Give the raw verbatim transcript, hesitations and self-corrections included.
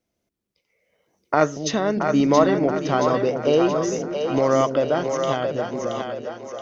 از چند بیمار مبتلا به ایدز مراقبت کرده بودم.